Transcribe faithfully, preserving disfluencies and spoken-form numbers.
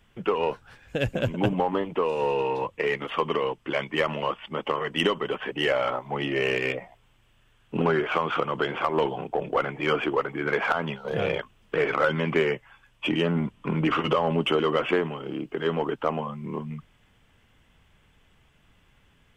En ningún momento eh, nosotros planteamos nuestro retiro, pero sería muy de muy de sonso no pensarlo con, con cuarenta y dos y cuarenta y tres años. Eh, eh, realmente, si bien disfrutamos mucho de lo que hacemos y creemos que estamos en un